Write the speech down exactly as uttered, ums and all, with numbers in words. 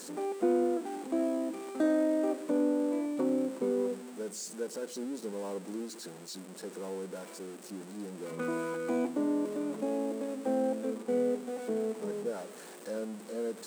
That's, that's actually used in a lot of blues tunes. You can take it all the way back to the key of G and go like that. And, and it